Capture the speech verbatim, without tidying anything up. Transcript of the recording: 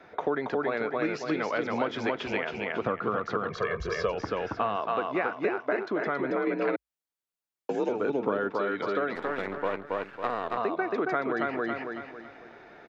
according to plan, at least, you know, as much as it can with our current circumstances. So, so, but yeah, yeah, back to a time in time and a little bit prior to starting the thing, but think back to a time where you